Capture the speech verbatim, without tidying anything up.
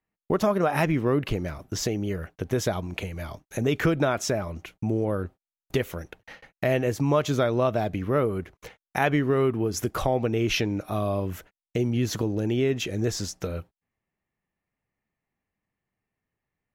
We're talking about Abbey Road came out the same year that this album came out, and they could not sound more different. And as much as I love Abbey Road, Abbey Road was the culmination of a musical lineage, and this is the